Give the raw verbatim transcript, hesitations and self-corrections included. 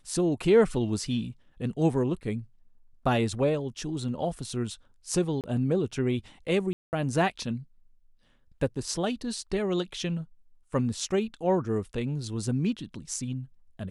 So careful was he in overlooking, by his well-chosen officers, civil and military, every transaction, that the slightest dereliction from the straight order of things was immediately seen and